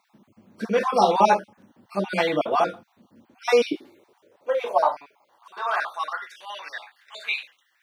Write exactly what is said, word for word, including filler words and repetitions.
คือไม่ต้องเราว่าทำไงแบบว่าให้ไม่มีความเรียกว่าอะไรความรับผิดชอบเนี่ยโอเค